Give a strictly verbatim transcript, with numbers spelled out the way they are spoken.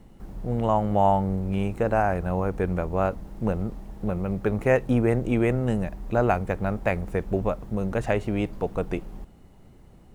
มึงลองมองงี้ก็ได้นะว่าเป็นแบบว่าเหมือนเหมือนมันเป็นแค่อีเวนต์อีเวนต์หนึ่งอ่ะแล้วหลังจากนั้นแต่งเสร็จปุ๊บอ่ะมึงก็ใช้ชีวิตปกติ